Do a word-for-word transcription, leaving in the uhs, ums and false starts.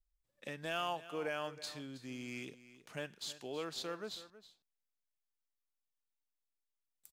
And now go down to the print spooler service.